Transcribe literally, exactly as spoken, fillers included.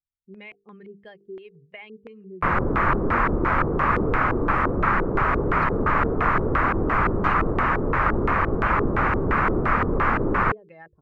میں امریکہ کے بینکنگ نظام دیا گیا تھا